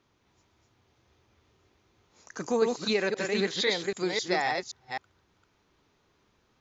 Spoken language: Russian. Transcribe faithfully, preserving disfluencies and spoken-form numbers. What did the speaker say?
Какого хера ты совершенствуешься?